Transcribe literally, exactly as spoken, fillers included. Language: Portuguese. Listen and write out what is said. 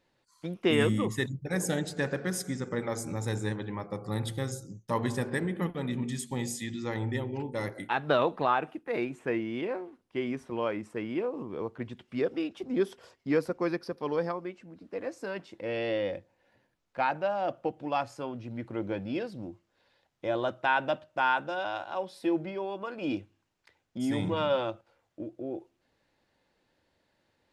Entendo. E seria interessante ter até pesquisa para ir nas, nas reservas de Mata Atlânticas, talvez tenha até micro-organismos desconhecidos ainda em algum lugar aqui. Ah, não, claro que tem. Isso aí, que isso, Ló, isso aí eu, eu acredito piamente nisso. E essa coisa que você falou é realmente muito interessante. É, cada população de micro-organismo, ela tá adaptada ao seu bioma ali. E Sim. uma, o, o-